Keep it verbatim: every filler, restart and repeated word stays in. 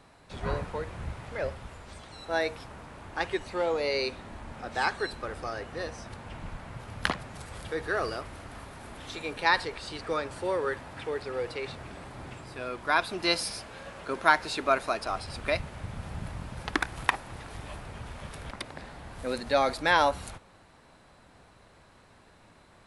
which is really important. Come here. Like, I could throw a, a backwards butterfly like this. Good girl, though. She can catch it because she's going forward towards the rotation. So grab some discs, go practice your butterfly tosses, okay? And with the dog's mouth,